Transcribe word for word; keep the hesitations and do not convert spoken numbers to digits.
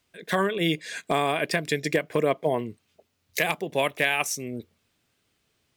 currently uh, attempting to get put up on Apple Podcasts and